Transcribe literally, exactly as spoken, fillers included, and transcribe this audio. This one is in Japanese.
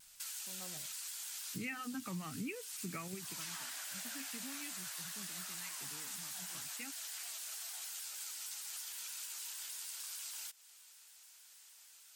そんなもん。いやーなんかまあニュースが多いっていうか、なんか私は地方ニュースしかほとんど見てないけど、まあなんかシェア